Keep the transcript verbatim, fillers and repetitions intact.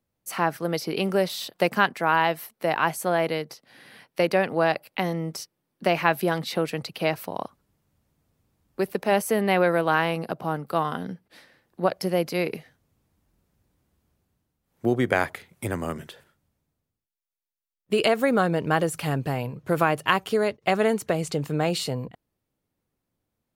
have limited English, they can't drive, they're isolated, they don't work, and they have young children to care for. With the person they were relying upon gone, what do they do? We'll be back in a moment. The Every Moment Matters campaign provides accurate, evidence-based information